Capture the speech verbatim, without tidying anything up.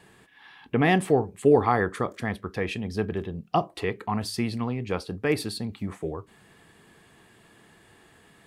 Demand for for-hire truck transportation exhibited an uptick on a seasonally adjusted basis in Q four.